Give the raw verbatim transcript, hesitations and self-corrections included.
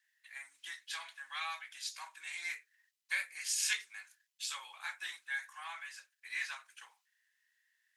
and get jumped and robbed and get stumped in the head, that is sickening. So I think that crime is it is out of control.